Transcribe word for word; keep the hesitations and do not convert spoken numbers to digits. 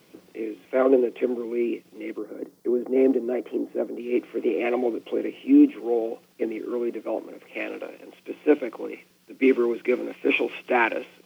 is found in the Timberlea neighborhood. It was named in nineteen seventy-eight for the animal that played a huge role in the early development of Canada, and specifically, the beaver was given official status